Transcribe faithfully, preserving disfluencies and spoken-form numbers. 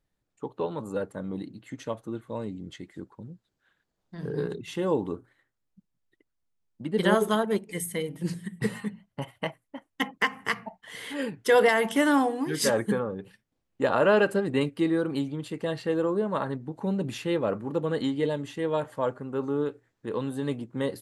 Çok da olmadı zaten, böyle iki üç haftadır falan ilgimi çekiyor konu. Hı hı. Ee, şey oldu. Bir de böyle Biraz daha bekleseydin. Çok erken çok olmuş. erken oluyor. Ya ara ara tabii denk geliyorum, ilgimi çeken şeyler oluyor ama hani bu konuda bir şey var. Burada bana iyi gelen bir şey var, farkındalığı ve onun üzerine gitme